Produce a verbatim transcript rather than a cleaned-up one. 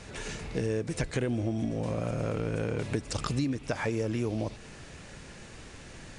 بتكريمهم وبتقديم التحية ليهم.